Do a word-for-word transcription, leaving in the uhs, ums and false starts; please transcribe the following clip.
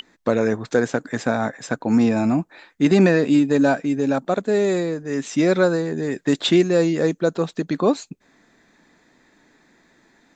para degustar esa, esa, esa comida, ¿no? Y dime, ¿y de la, y de la parte de, de sierra de, de- de Chile hay, hay platos típicos?